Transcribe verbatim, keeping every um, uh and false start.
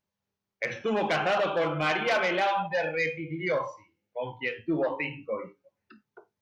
Estuvo casado con María Belaunde Rettifiliosi, con quien tuvo cinco hijos.